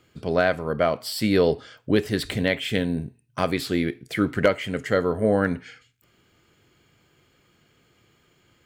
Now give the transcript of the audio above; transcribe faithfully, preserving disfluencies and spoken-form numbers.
palaver about Seal with his connection, obviously through production of Trevor Horn,